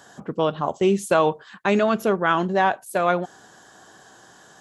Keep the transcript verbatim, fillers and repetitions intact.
comfortable and healthy. So I know it's around that. So I want